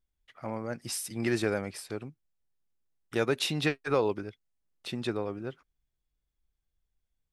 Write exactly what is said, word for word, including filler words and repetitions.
Ama ben is- İngilizce demek istiyorum. Ya da Çince de olabilir. Çince de olabilir.